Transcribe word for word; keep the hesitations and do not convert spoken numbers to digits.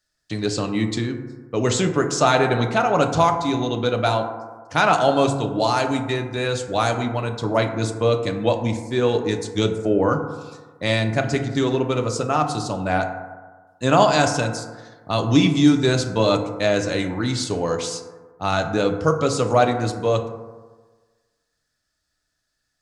this on YouTube, but we're super excited, and we kind of want to talk to you a little bit about kind of almost the why we did this, why we wanted to write this book, and what we feel it's good for, and kind of take you through a little bit of a synopsis on that. In all essence, uh, we view this book as a resource. Uh, the purpose of writing this book